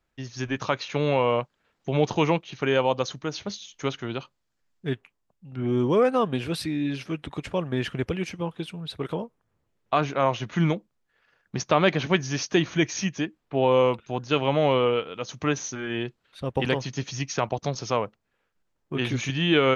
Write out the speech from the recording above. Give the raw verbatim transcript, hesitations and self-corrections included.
Ils faisaient des tractions euh, pour montrer aux gens qu'il fallait avoir de la souplesse. Je sais pas si tu vois ce que je veux dire. Et, euh, ouais, ouais, non, mais je vois, c'est, je vois de quoi tu parles, mais je connais pas le youtubeur en question. Il s'appelle comment? Ah, j- alors j'ai plus le nom. Mais c'était un mec, à chaque fois, il disait stay flexi, tu sais, pour, euh, pour dire vraiment euh, la souplesse et, C'est et important. l'activité physique, c'est important, c'est ça, ouais. Et Ok, je me ok. suis dit, euh,